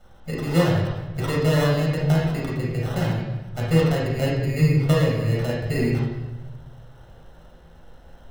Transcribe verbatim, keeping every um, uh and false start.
إذا إذا هذا ما في الحال أتى هذا الكلام